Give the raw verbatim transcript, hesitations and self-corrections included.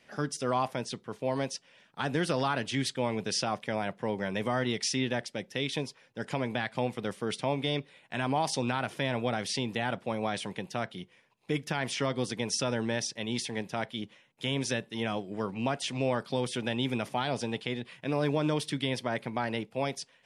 hurts their offensive performance. I, there's a lot of juice going with the South Carolina program. They've already exceeded expectations. They're coming back home for their first home game. And I'm also not a fan of what I've seen data point-wise from Kentucky. Big-time struggles against Southern Miss and Eastern Kentucky, games that, you know, were much more closer than even the finals indicated, and only won those two games by a combined eight points.